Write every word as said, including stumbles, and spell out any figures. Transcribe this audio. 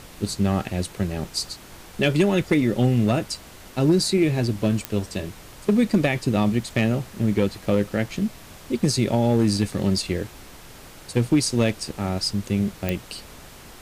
was not as pronounced. Now, if you don't want to create your own L U T, uh, Luna Studio has a bunch built in. So if we come back to the Objects panel and we go to Color Correction, you can see all these different ones here. So if we select uh, something like